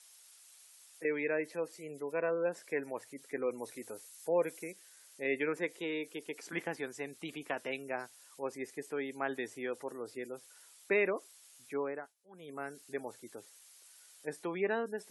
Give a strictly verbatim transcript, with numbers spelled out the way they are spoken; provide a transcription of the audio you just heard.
te hubiera dicho sin lugar a dudas que, el mosquito, que los mosquitos, porque eh, yo no sé qué, qué, qué explicación científica tenga, o si es que estoy maldecido por los cielos, pero yo era un imán de mosquitos. Estuviera donde